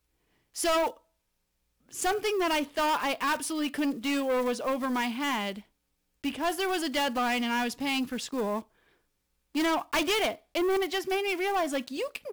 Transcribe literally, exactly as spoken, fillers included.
So something that I thought I absolutely couldn't do or was over my head, because there was a deadline and I was paying for school, you know, I did it. And then it just made me realize, like, you can